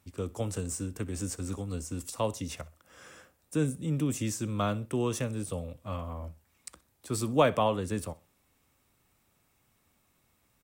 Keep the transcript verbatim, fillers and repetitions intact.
一个工程师，特别是程式工程师超级强。这印度其实蛮多像这种呃，就是外包的这种